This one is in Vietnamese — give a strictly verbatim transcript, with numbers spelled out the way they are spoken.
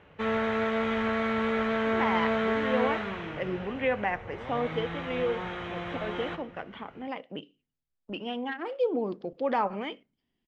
Là bún riêu á, tại vì bún riêu bà phải sơ chế cái riêu, mà sơ chế không cẩn thận nó lại bị bị ngai ngái cái mùi của cua đồng ấy.